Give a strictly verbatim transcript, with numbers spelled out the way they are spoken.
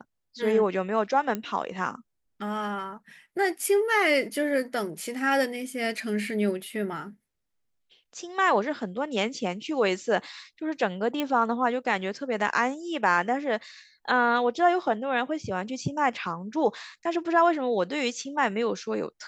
所以我就没有专门跑一趟。啊，那清迈就是等其他的那些城市你有去吗？清迈我是很多年前去过一次，就是整个地方的话就感觉特别的安逸吧。但是，嗯、我知道有很多人会喜欢去清迈常住，但是不知道为什么我对于清迈没有说有